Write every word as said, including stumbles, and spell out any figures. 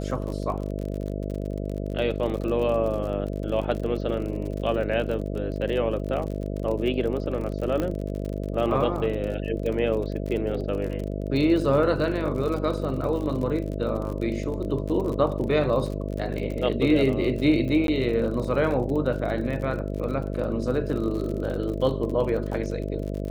الشخص الصح. ايوه فاهمك، اللي هو لو حد مثلا طالع العيادة بسريع ولا بتاع، او بيجري مثلا على السلالم، لا انا ضغطي اه هيبقى مية وستين مية وسبعين. في ظاهرة تانية بيقول لك أصلا أول ما المريض آه، بيشوف الدكتور ضغطه بيعلى أصلا، يعني ضغطه دي بيعلى دي اه. دي, دي نظرية موجودة في علمية فعلا، يقول لك نظرية ال- البلط الأبيض، حاجة زي كده.